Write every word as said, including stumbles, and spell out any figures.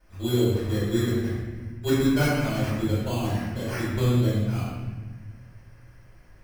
will get rid of it. We'll be baptized with the fire that will burn them out.